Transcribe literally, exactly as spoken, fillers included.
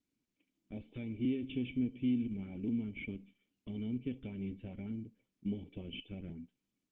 از تنگی چشم پیل معلومم شد آنان که غنی‌ترند محتاج‌ترند.